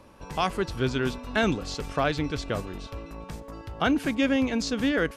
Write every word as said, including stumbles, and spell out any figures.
offer its visitors endless surprising discoveries. Unforgiving and severe at